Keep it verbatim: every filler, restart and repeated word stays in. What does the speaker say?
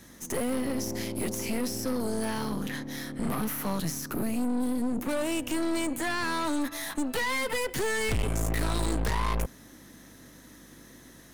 Stairs, your tears so loud, my fault is screaming, breaking me down. Baby, please come back.